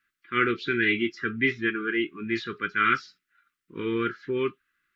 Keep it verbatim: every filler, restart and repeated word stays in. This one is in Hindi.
थर्ड ऑप्शन रहेगी छब्बीस जनवरी उन्नीस सौ पचास और फोर्थ